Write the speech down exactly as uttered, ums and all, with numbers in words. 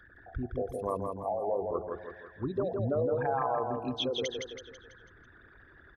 people from all over. We don't know how each other